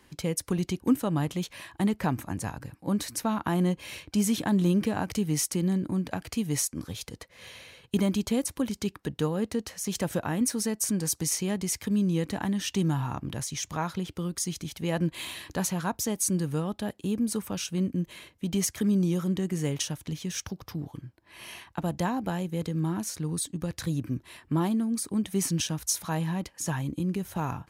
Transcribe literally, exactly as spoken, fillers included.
Politik unvermeidlich eine Kampfansage. Und zwar eine, die sich an linke Aktivistinnen und Aktivisten richtet. Identitätspolitik bedeutet, sich dafür einzusetzen, dass bisher Diskriminierte eine Stimme haben, dass sie sprachlich berücksichtigt werden, dass herabsetzende Wörter ebenso verschwinden wie diskriminierende gesellschaftliche Strukturen. Aber dabei werde maßlos übertrieben. Meinungs- und Wissenschaftsfreiheit seien in Gefahr.